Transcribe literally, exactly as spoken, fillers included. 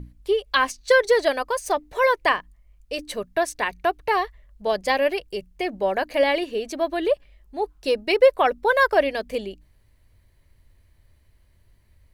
କି ଆଶ୍ଚର୍ଯ୍ୟଜନକ ସଫଳତା! ଏ ଛୋଟ ଷ୍ଟାର୍ଟଅପ୍‌ଟା ବଜାରରେ ଏତେ ବଡ଼ ଖେଳାଳି ହେଇଯିବ ବୋଲି ମୁଁ କେବେ ବି କଳ୍ପନା କରିନଥିଲି ।